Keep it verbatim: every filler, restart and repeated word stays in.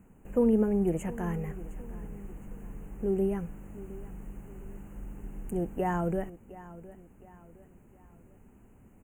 พรุ่งนี้มันอยู่ราชการนะรู้หรือยังหยุดยาวด้วย